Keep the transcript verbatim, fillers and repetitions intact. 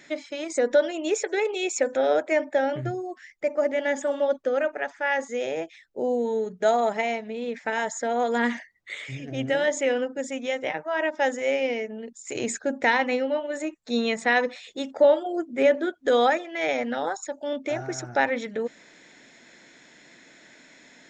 Difícil. Eu tô no início do início, eu tô tentando ter coordenação motora para fazer o dó, ré, mi, fá, sol lá. Então, Uhum. assim, eu não consegui até agora fazer, se- escutar nenhuma musiquinha, sabe? E como o dedo dói, né? Nossa, com o tempo isso Ah, para de doer.